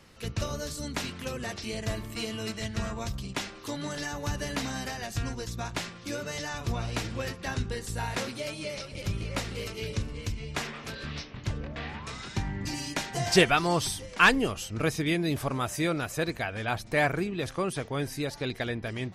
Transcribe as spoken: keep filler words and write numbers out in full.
Que todo es un ciclo, la tierra, el cielo y de nuevo aquí. Como el agua del mar a las nubes va, llueve el agua y vuelta a empezar. Oye, oh, yeah, yeah, yeah, yeah, yeah. Llevamos años recibiendo información acerca de las terribles consecuencias que el calentamiento